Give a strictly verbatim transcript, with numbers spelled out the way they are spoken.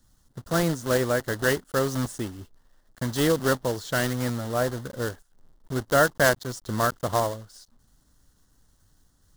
The plains lay like a great frozen sea, congealed ripples shining in the light of the earth, with dark patches to mark the hollows.